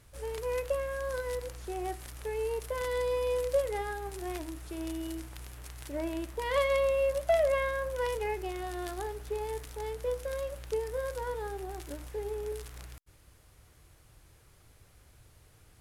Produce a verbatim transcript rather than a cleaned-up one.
When her gown shifts three times around when she, three times around when her gown shifts and she sinks to the bottom of the sea.